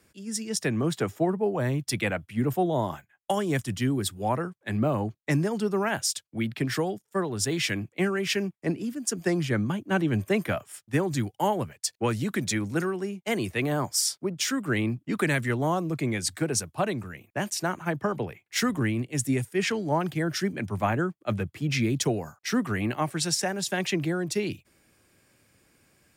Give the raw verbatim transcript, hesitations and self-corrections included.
Easiest and most affordable way to get a beautiful lawn. All you have to do is water and mow, and they'll do the rest. Weed control, fertilization, aeration, and even some things you might not even think of. They'll do all of it, while you can do literally anything else. With TruGreen, you can have your lawn looking as good as a putting green. That's not hyperbole. TruGreen is the official lawn care treatment provider of the P G A Tour. TruGreen offers a satisfaction guarantee.